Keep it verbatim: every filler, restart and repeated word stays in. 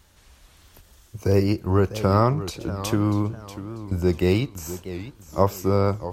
They returned to the gates of the